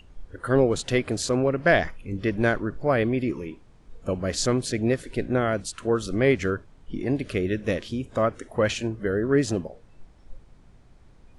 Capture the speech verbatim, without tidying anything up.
The colonel was taken somewhat aback, and did not reply immediately, though by some significant nods towards the major he indicated that he thought the question very reasonable.